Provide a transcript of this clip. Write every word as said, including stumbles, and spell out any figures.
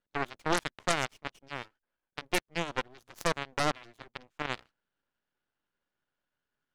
There was a terrific crash much nearer, and Dick knew that it was the Southern batteries opening fire.